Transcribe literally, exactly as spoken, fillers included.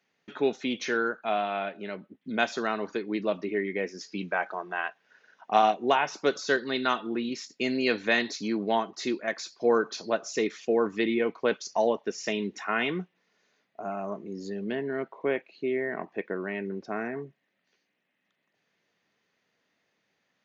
cool feature. Uh, you know, mess around with it. We'd love to hear you guys' feedback on that. Uh, last but certainly not least, in the event you want to export, let's say, four video clips all at the same time. Uh, let me zoom in real quick here. I'll pick a random time.